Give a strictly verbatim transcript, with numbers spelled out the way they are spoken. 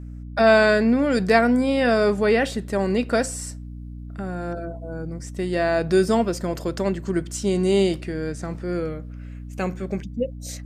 Euh, nous, le dernier euh, voyage, c'était en Écosse. Euh, donc c'était il y a deux ans parce qu'entre-temps, du coup, le petit est né et que c'est un peu, euh, c'était un peu compliqué.